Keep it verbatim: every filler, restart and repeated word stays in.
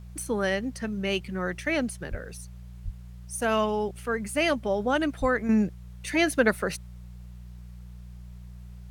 insulin to make neurotransmitters. So, for example, one important transmitter for